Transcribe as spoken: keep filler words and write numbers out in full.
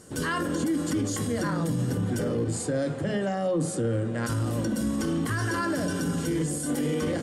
And you teach me how. Closer, closer now. And I'll kiss me.